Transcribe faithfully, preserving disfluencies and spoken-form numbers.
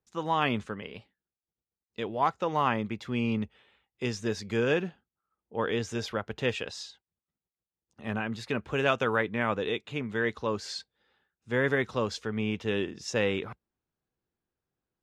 the line for me. It walked the line between, is this good or is this repetitious? And I'm just going to put it out there right now that it came very close, very, very close for me to say,